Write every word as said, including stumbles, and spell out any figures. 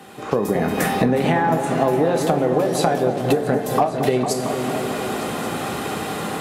program, and they have a list on their website of different updates